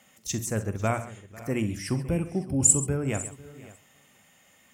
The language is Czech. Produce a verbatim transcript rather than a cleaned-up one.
třicet dva, který v Šumperku působil jako